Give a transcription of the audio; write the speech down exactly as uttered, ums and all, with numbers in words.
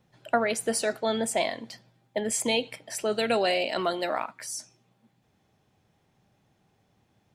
erased the circle in the sand, and the snake slithered away among the rocks.